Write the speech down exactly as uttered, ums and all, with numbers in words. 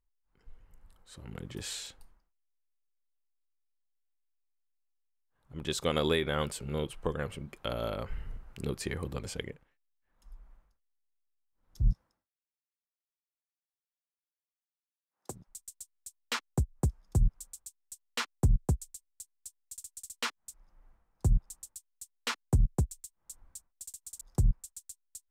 So I'm gonna just, I'm just gonna lay down some notes, program some uh, notes here. Hold on a second.